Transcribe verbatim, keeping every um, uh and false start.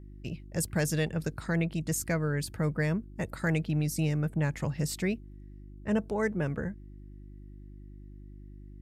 as president of the Carnegie Discoverers Program at Carnegie Museum of Natural History, and a board member